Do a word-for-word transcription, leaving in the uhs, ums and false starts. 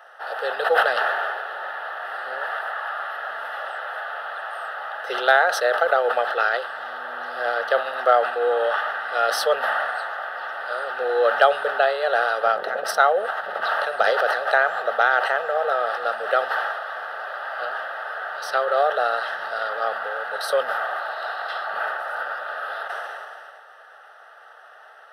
ở bên nước út này. Thì lá sẽ bắt đầu mọc lại à, trong vào mùa à, xuân. À, mùa đông bên đây là vào tháng sáu, tháng bảy và tháng tám, là ba tháng đó là, là mùa đông. À, sau đó là à, vào mùa, mùa xuân.